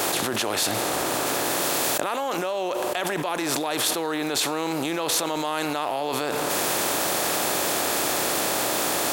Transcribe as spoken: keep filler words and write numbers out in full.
It's rejoicing. And I don't know everybody's life story in this room. You know some of mine, not all of it.